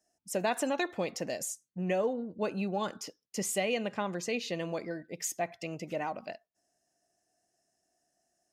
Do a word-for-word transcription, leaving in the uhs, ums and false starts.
So that's another point to this. Know what you want to say in the conversation and what you're expecting to get out of it.